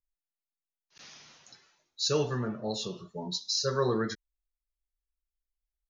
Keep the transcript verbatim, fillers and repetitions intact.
Silverman also performs several original